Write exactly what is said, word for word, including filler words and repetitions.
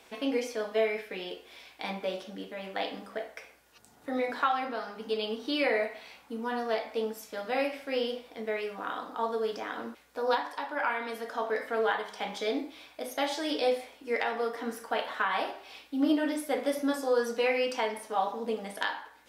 My fingers feel very free and they can be very light and quick. From your collarbone beginning here, you want to let things feel very free and very long, all the way down. The left upper arm is a culprit for a lot of tension, especially if your elbow comes quite high. You may notice that this muscle is very tense while holding this up.